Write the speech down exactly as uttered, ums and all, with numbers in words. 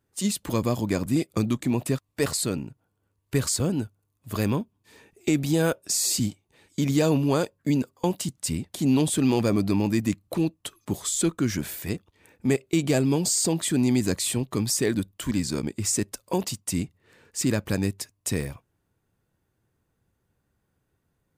six pour avoir regardé un documentaire personne. Personne? Vraiment? Eh bien, si. Il y a au moins une entité qui non seulement va me demander des comptes pour ce que je fais, mais également sanctionner mes actions comme celles de tous les hommes. Et cette entité, c'est la planète Terre.